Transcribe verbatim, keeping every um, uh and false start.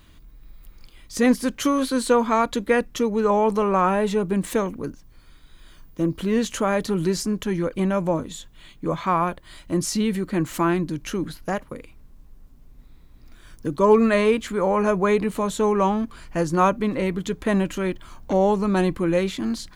Since the truth is so hard to get to with all the lies you have been filled with, then please try to listen to your inner voice, your heart, and see if you can find the truth that way. The golden age we all have waited for so long has not been able to penetrate all the manipulations